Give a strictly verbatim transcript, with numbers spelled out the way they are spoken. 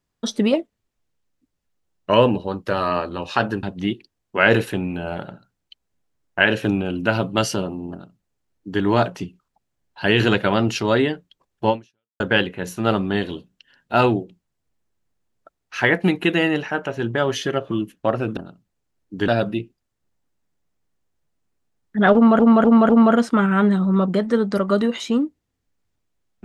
مش تبيع. اه، ما هو انت لو حد من دي وعرف ان عارف ان الذهب مثلا دلوقتي هيغلى كمان شوية، فهو مش هيبيع لك، هيستنى لما يغلى، او حاجات من كده. يعني الحاجات بتاعت البيع والشراء في الحوارات الد- الذهب دي. انا اول مره مره مره مره اسمع عنها، هما بجد للدرجه دي وحشين؟